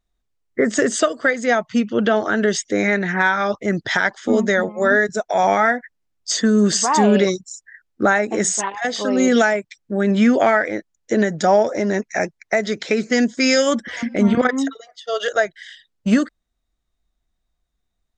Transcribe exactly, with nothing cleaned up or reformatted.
It's it's so crazy how people don't understand how impactful their Mm-hmm. words are to Right. students. Like, especially Exactly. like when you are in, an adult in an a education field and you are Mm-hmm. telling children like you